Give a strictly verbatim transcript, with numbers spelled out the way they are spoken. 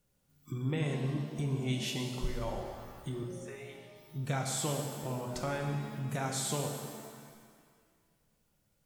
Men in Haitian Creole, you would say garçon. One more time, garçon.